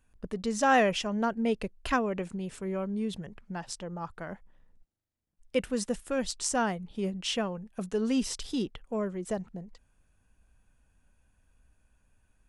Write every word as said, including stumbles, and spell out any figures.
but the desire shall not make a coward of me for your amusement, Master Mocker." It was the first sign he had shown of the least heat or resentment.